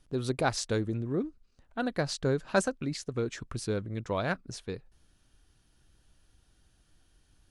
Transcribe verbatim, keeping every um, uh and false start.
There was a gas stove in the room, and a gas stove has at least the virtue of preserving a dry atmosphere.